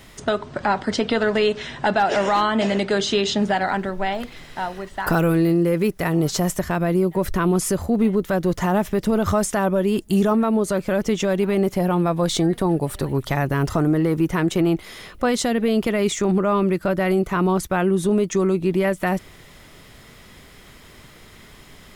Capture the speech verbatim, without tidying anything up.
کارولین لویت در نشست خبری گفت تماس خوبی بود و دو طرف به طور خاص درباره ایران و مذاکرات جاری بین تهران و واشنگتن گفتگو کردند. خانم لویت همچنین با اشاره به اینکه رئیس جمهور آمریکا در این تماس بر لزوم جلوگیری از دست